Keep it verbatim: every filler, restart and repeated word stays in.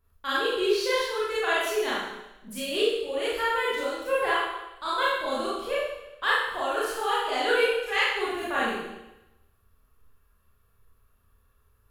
আমি বিশ্বাস করতে পারছি না যে এই পড়ে থাকার যন্ত্রটা আমার পদক্ষেপ আর খরচ হওয়া ক্যালোরি ট্র্যাক করতে পারে।